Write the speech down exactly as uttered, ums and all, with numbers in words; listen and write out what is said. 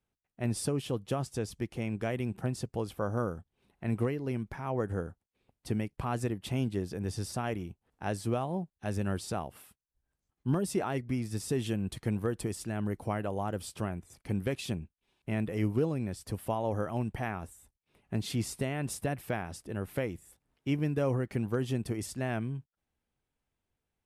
and social justice became guiding principles for her and greatly empowered her to make positive changes in the society as well as in herself. Mercy Igbe's decision to convert to Islam required a lot of strength, conviction, and a willingness to follow her own path, and she stands steadfast in her faith, even though her conversion to Islam